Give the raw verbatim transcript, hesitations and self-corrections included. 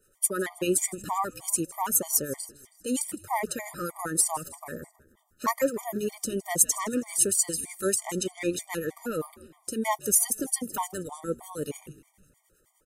for based on PowerPC processors. They use proprietary hardware and software. Hackers were needed to invest time and resources reverse engineering Schneider code to map the systems and find the vulnerability.